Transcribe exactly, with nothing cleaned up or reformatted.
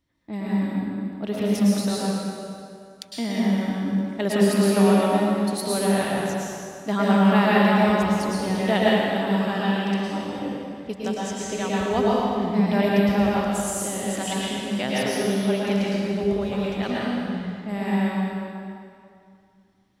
Um, och det finns också, um, eller som det står i lagen, så står det att det handlar om skäliga anpassningsåtgärder. Det här har hittats lite grann på. Det har inte prövats eh, särskilt mycket, så vi har inte riktigt gå på egentligen.